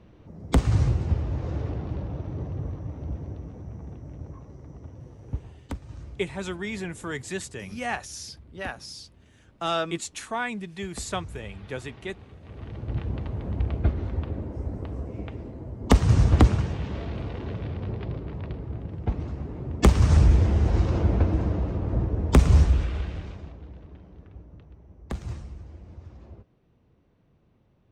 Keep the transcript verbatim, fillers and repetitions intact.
It has a reason for existing. Yes, yes. Um, it's trying to do something. Does it get...